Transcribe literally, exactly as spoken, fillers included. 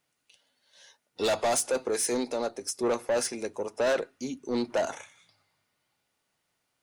La pasta presenta una textura fácil de cortar y untar.